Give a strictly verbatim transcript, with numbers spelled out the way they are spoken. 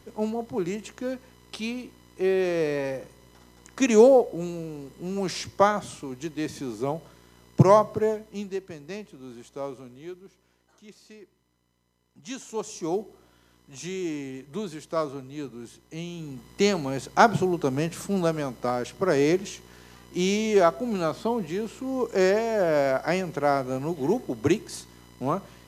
uma política que é, criou um, um espaço de decisão própria, independente dos Estados Unidos, que se dissociou de, dos Estados Unidos em temas absolutamente fundamentais para eles, e a culminação disso é a entrada no grupo BRICS, não é?